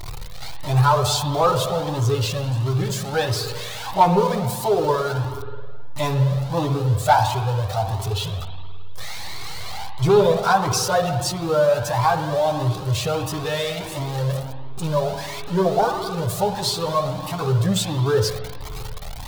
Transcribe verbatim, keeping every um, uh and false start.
and how the smartest organizations reduce risk while moving forward and really moving faster than the competition. Julian, I'm excited to uh, to have you on the, the show today, and you know your work you know focuses on kind of reducing risk